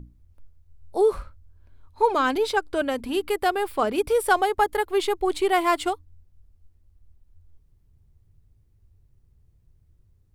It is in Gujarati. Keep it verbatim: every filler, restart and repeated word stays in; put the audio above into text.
ઉહ, હું માની શકતો નથી કે તમે ફરીથી સમયપત્રક વિશે પૂછી રહ્યા છો.